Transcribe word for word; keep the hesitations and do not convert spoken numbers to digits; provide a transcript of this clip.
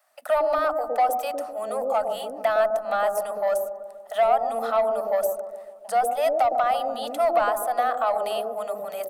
क्रममा उपस्थित हुनुअघि दाँत माझ्नुहोस् र नुहाउनुहोस्, जसले तपाईँ मिठो वासना आउने हुनुहुनेछ।